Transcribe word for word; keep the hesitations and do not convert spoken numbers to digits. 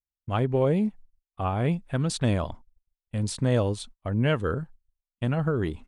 My boy, I am a snail, and snails are never in a hurry.